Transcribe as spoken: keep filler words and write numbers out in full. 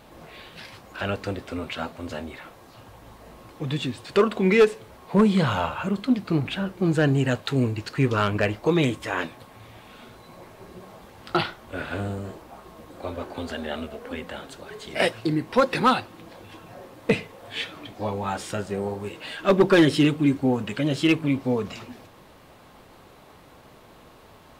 hano tundi tuntu nshaka kunzanira udukize tutari twumbwiye se hoya hari utundi tuntu nshaka kunzanira tundi twibanga rikomeye cyane ah aha kwamba kunzanira no dupore dance wakira eh imipote man eh wa wasaze wowe abo kanyashyire kuri kode kanyashyire kuri kode